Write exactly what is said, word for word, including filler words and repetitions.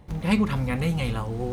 ให้กูทำงานได้ไงเรา